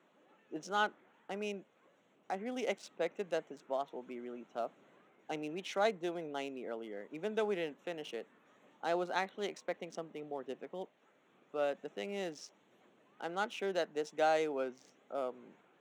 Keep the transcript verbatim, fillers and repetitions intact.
It's not. I mean, I really expected that this boss will be really tough. I mean, we tried doing ninety earlier, even though we didn't finish it. I was actually expecting something more difficult, but the thing is, I'm not sure that this guy was um